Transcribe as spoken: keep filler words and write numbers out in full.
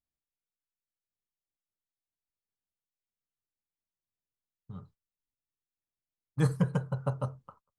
うん。で